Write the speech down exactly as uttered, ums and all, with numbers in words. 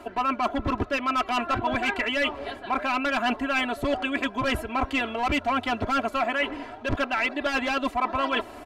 badan baa ku burburtay mana qaan dabka wixii kiciyay marka annaga hantida ayna suuqi wixii gubays markii laba iyo toban kan dukaanka soo xiray dibka dhacay dib aad iyo aad u fara badan way